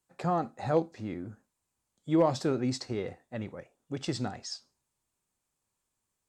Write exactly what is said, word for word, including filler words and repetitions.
can't help you, you are still at least here anyway, which is nice.